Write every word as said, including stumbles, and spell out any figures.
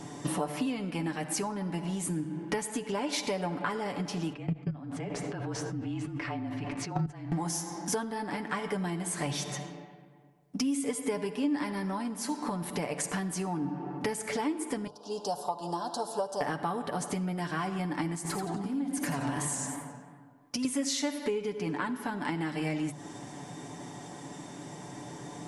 vor vielen Generationen bewiesen, dass die Gleichstellung aller intelligenten und selbstbewussten Wesen keine Fiktion sein muss, sondern ein allgemeines Recht. Dies ist der Beginn einer neuen Zukunft der Expansion. Das kleinste Mitglied der Froginator-Flotte erbaut aus den Mineralien eines toten Himmelskörpers. Dieses Schiff bildet den Anfang einer Realisierung